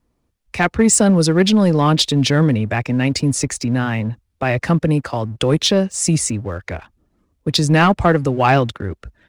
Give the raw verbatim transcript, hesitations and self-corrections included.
Capri Sun was originally launched in Germany back in nineteen sixty-nine by a company called Deutsche C C Werke, which is now part of the Wild Group,